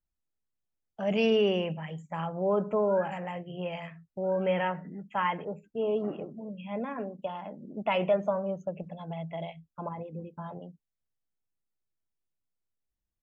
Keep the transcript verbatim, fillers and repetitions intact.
अरे भाई साहब, वो तो अलग ही है। वो मेरा सारे उसके है ना, क्या टाइटल सॉन्ग है उसका, कितना बेहतर है हमारी अधूरी कहानी।